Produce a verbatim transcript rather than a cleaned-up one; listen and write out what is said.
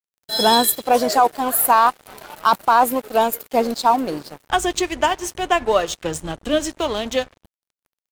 trânsito para a gente alcançar a paz no trânsito que a gente almeja. As atividades pedagógicas na Transitolândia